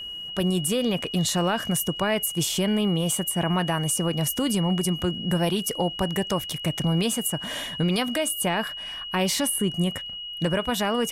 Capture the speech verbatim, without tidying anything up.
Понедельник, иншаллах, наступает священный месяц Рамадана. Сегодня в студии мы будем говорить о подготовке к этому месяцу. У меня в гостях Айша Сытник. Добро пожаловать.